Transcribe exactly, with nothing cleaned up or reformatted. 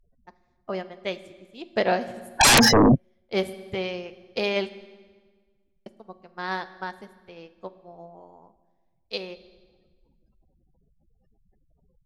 Obviamente ahí sí que sí, pero es, este, él es como que más, más este, como, eh,